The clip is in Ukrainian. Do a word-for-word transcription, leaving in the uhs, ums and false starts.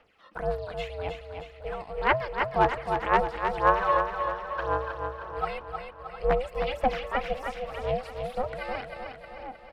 Розпочнемо. У мене також справді. Мені здається, що наші стосунки